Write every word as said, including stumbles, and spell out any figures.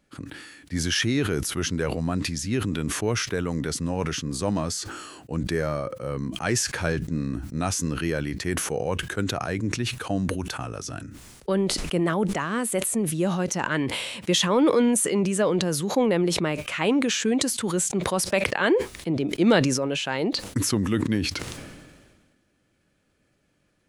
Diese Schere zwischen der romantisierenden Vorstellung des nordischen Sommers und der ähm, eiskalten, nassen Realität vor Ort könnte eigentlich kaum brutaler sein. Und genau da setzen wir heute an. Wir schauen uns in dieser Untersuchung nämlich mal kein geschöntes Touristenprospekt an, in dem immer die Sonne scheint. Zum Glück nicht.